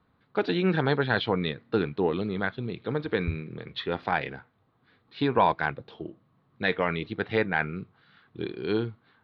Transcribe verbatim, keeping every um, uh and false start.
ก็จะยิ่งทำให้ประชาชนเนี่ยตื่นตัวเรื่องนี้มากขึ้นอีกก็มันจะเป็นเหมือนเชื้อไฟนะที่รอการปะทุในกรณีที่ประเทศนั้นหรือ